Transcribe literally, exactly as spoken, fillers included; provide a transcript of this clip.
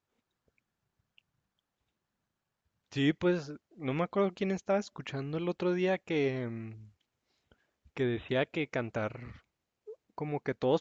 Sí, pues no me acuerdo quién estaba escuchando el otro día que, mm, que decía que cantar, como que todos